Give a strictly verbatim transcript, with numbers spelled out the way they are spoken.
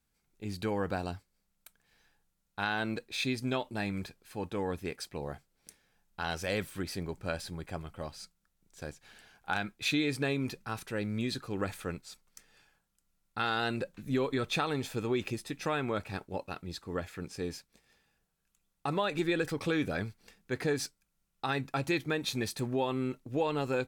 is Dorabella. And she's not named for Dora the Explorer, as every single person we come across says. Um, she is named after a musical reference. And your your challenge for the week is to try and work out what that musical reference is. I might give you a little clue, though, because I I did mention this to one one other